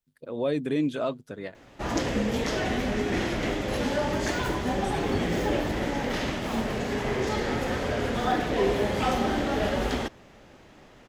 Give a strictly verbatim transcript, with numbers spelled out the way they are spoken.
وايد رينج اكتر يعني.